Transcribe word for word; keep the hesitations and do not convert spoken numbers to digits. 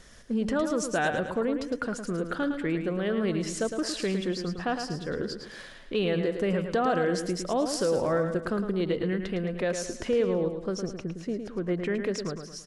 He tells us that, according to the custom of the country, the landladies sup with strangers and passengers, and if they have daughters, these also are of the company to entertain the guests at table with pleasant conceits, where they drink as much as